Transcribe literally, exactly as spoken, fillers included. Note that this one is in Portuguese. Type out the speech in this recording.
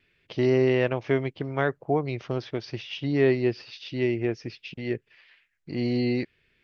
que era um filme que me marcou a minha infância. Eu assistia e assistia e reassistia. E